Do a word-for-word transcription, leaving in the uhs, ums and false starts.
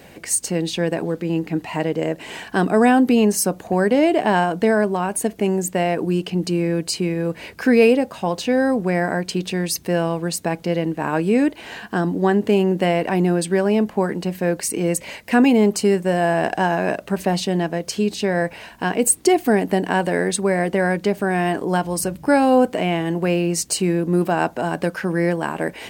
to ensure that we're being competitive. Um, around being supported, uh, there are lots of things that we can do to create a culture where our teachers feel respected and valued. Um, one thing that I know is really important to folks is coming into the uh, profession of a teacher. Uh, it's different than others where there are different levels of growth and ways to move up uh, the career ladder.